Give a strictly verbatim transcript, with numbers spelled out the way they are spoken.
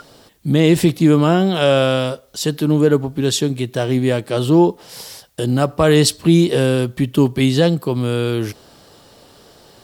Mais effectivement, euh, cette nouvelle population qui est arrivée à Cazaux euh, n'a pas l'esprit euh, plutôt paysan comme euh,